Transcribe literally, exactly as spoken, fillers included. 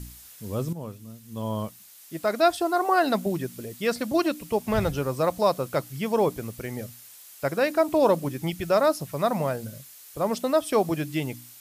Возможно, но... И тогда все нормально будет, блядь. Если будет у топ-менеджера зарплата, как в Европе, например, тогда и контора будет не пидорасов, а нормальная. Потому что на все будет денег